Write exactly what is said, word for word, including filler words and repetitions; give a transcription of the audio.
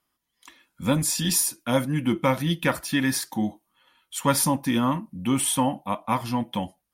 vingt-six avenue de Paris Quartier Lescot, soixante et un, deux cents à Argentan